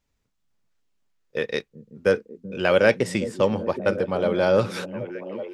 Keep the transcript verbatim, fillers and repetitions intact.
Eh, eh, da- la verdad que sí, somos bastante mal hablados.